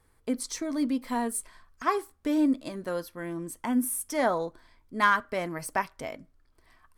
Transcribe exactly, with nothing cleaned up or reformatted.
It's truly because I've been in those rooms and still not been respected.